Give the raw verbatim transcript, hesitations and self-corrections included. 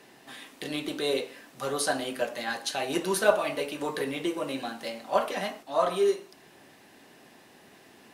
Trinity पे भरोसा नहीं करते हैं। अच्छा, ये दूसरा पॉइंट है कि वो ट्रिनिटी को नहीं मानते हैं। और क्या है, और ये